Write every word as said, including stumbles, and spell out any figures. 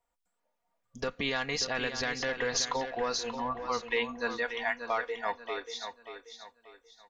The pianist Alexander Dreskowk was known for playing the left hand part in octaves.